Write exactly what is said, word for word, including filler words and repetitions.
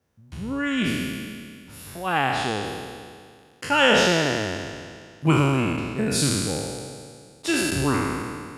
Breathe. Flash. Kind of with me in the Super Bowl. Just breathe.